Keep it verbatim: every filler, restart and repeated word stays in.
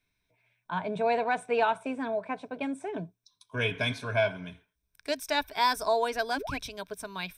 Uh, enjoy the rest of the off season, and we'll catch up again soon. Great. Thanks for having me. Good stuff, as always. I love catching up with some of my